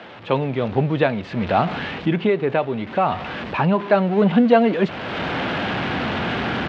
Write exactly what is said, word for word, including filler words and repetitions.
정은경 본부장이 있습니다. 이렇게 되다 보니까 방역당국은 현장을 열심히